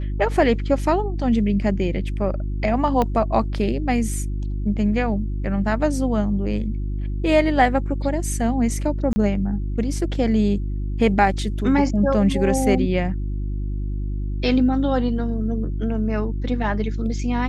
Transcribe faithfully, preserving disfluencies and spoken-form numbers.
Eu falei, porque eu falo num tom de brincadeira. Tipo, é uma roupa ok, mas. Entendeu? Eu não tava zoando ele. E ele leva pro coração, esse que é o problema. Por isso que ele rebate tudo Mas com um tom de eu... grosseria. Ele mandou ali no, no, no meu privado, ele falou assim, ah,